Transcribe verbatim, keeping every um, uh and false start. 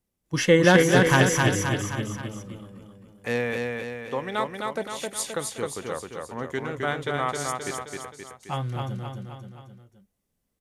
Bu şeyler, Bu şeyler ters ters ters. Eee dominantta hiçbir sıkıntı yok hocam. Ama gönül bence narsist biri. Anladım.